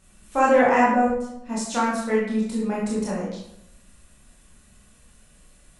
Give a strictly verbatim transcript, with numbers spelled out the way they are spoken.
Father Abbott has transferred you to my tutelage.